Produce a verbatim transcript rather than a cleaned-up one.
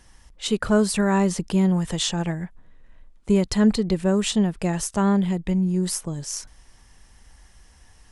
She closed her eyes again with a shudder. The attempted devotion of Gaston had been useless.